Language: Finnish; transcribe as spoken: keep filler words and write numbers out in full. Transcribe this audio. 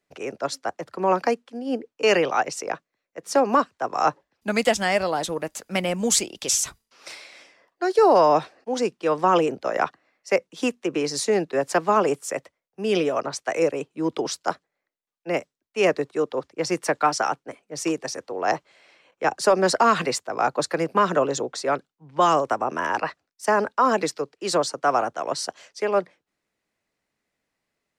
mielenkiintoista, että kun me ollaan kaikki niin erilaisia, että se on mahtavaa. No mitäs nämä erilaisuudet menee musiikissa? No joo, musiikki on valintoja. Se hittibiisi syntyy, että sä valitset miljoonasta eri jutusta ne tietyt jutut ja sit sä kasaat ne ja siitä se tulee. Ja se on myös ahdistavaa, koska niitä mahdollisuuksia on valtava määrä. Sähän ahdistut isossa tavaratalossa. Siellä on